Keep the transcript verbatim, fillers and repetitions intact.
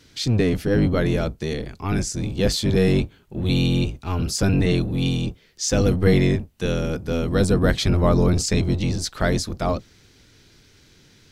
Day for everybody out there. Honestly, yesterday we um Sunday we celebrated the the resurrection of our Lord and Savior Jesus Christ without